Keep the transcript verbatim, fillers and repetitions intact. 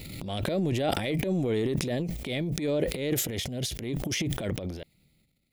म्हाका म्हज्या आयटम वळेरेंतल्यान कॅम्प्योर एअर फ्रेशनर स्प्रे कुशीक काडपाक जाय.